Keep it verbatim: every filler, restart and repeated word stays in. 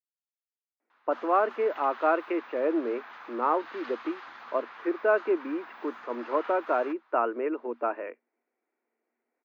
पतवार के आकार के चयन में नाव की गति और स्थिरता के बीच कुछ समझौताकारी तालमेल होता है।